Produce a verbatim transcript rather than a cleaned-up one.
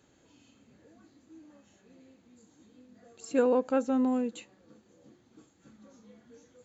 село казанович